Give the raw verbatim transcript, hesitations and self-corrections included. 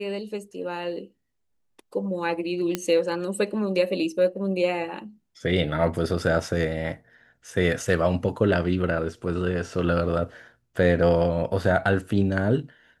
del festival como agridulce, o sea, no fue como un día feliz, fue como un día... Sí, no, pues o sea, se, se, se va un poco la vibra después de eso, la verdad. Pero, o sea, al final.